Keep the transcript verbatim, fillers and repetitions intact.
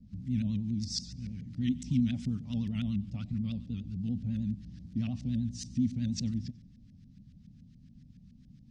you know, it was a great team effort all around, talking about the, the bullpen, the offense, defense, everything.